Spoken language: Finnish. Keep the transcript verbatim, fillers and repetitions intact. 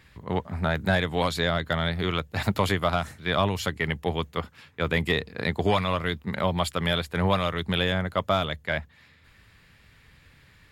näiden vuosien aikana niin yllättäen tosi vähän alussakin niin puhuttu jotenkin niin kuin huonolla rytmi, omasta mielestäni huonolla rytmillä ei ainakaan päällekkäin.